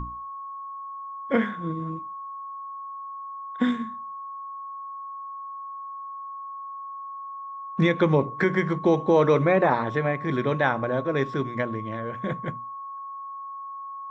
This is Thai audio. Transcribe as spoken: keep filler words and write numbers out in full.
เนี่ยก็บอกคือคือคือกลัวกลัวโดนแม่ด่าใช่ไหมคือหรือโดนด่ามาแล้วก็เลยซึมกันหรือไง